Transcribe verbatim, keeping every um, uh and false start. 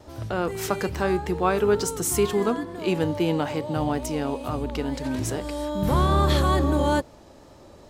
uh, whakatau te wairua just to settle them. Even then I had no idea I would get into music.